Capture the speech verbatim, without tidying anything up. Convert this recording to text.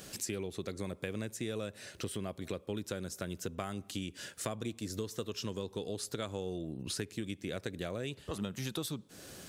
cieľov sú tzv. Pevné ciele, čo sú napríklad policajné stanice, banky, fabriky s dostatočnou veľkou ostrahou, security a tak ďalej. Rozumiem, čiže to sú